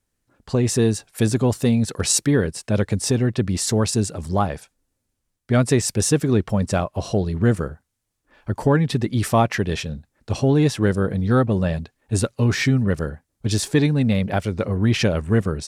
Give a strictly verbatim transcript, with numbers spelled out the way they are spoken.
places, physical things, or spirits that are considered to be sources of life. Beyoncé specifically points out a holy river. According to the Ifa tradition, the holiest river in Yoruba land is the Oshun River, which is fittingly named after the Orisha of rivers,